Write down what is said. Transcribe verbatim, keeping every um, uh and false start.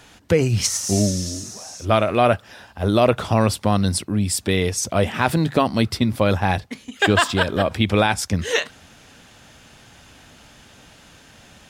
Space. Ooh, a lot of, a lot of, a lot of correspondence re space. I haven't got my tinfoil hat just yet. A lot of people asking.